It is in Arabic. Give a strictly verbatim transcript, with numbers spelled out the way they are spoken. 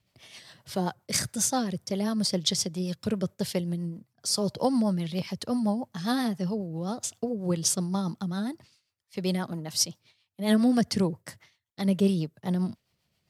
فاختصار التلامس الجسدي، قرب الطفل من صوت أمه، من ريحة أمه، هذا هو أول صمام أمان في بناء النفسي. يعني أنا مو متروك، أنا قريب، أنا